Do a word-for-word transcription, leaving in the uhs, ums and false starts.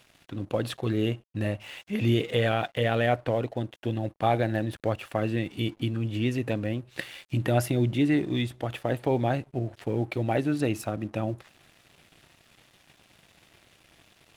Tu não pode escolher, né? Ele é, a- é aleatório quando tu não paga, né? No Spotify e, e no Deezer também. Então, assim, o Deezer, o Spotify foi o mais, o, foi o que eu mais usei, sabe? Então,